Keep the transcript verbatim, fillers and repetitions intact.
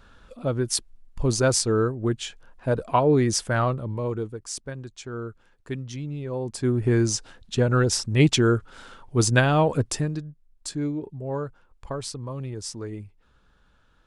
of its possessor, which had always found a mode of expenditure congenial to his generous nature, was now attended to more parsimoniously.